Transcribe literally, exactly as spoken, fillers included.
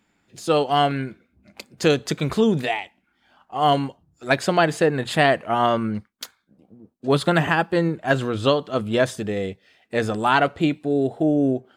So um to to conclude that, um like somebody said in the chat, um what's going to happen as a result of yesterday is a lot of people who